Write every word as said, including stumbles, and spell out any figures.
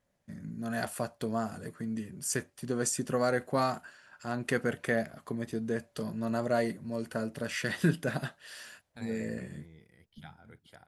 non è affatto male, quindi se ti dovessi trovare qua, anche perché, come ti ho detto, non avrai molta altra scelta, eh, Eh, è chiaro, è chiaro.